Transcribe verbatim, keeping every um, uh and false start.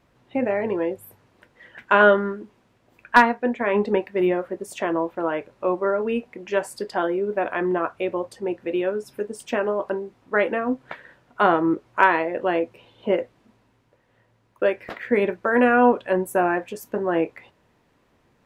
Hey there, anyways. Um, I have been trying to make a video for this channel for like over a week just to tell you that I'm not able to make videos for this channel and right now. Um, I like hit like creative burnout, and so I've just been like